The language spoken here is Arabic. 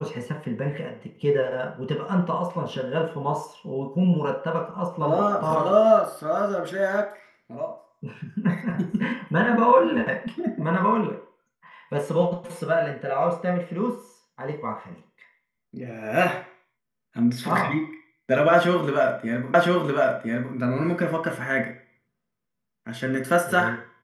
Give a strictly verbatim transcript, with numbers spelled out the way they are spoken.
حساب في البنك قد كده، وتبقى انت اصلا شغال في مصر، ويكون مرتبك اصلا خلاص محترم. خلاص خلاص، انا مش لاقي اكل خلاص. ما انا بقول لك ما انا بقول لك بس بص بقى، اللي انت لو عاوز تعمل فلوس عليك وعلى الخليج. ياه، هندوس في الخليج. اه. ده انا بقى شغل بقى يعني بقى شغل بقى يعني ده انا ممكن افكر في حاجه عشان نتفسح. ايه.